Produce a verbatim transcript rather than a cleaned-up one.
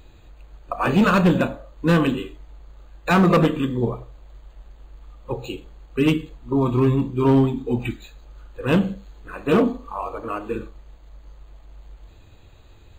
طب عايزين نعدل ده، نعمل ايه؟ اعمل دبل كليك جوه. اوكي بقيت جوه دروينج دروينج اوبجكت. تمام؟ نعدله؟ اه ده نعدله.